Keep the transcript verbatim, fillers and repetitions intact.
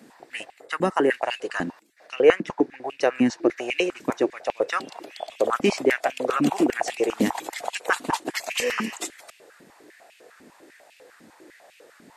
Nih, coba kalian perhatikan. Kalian cukup mengguncangnya seperti ini, dikocok-kocok-kocok, otomatis dia akan menggelembung dengan sendirinya.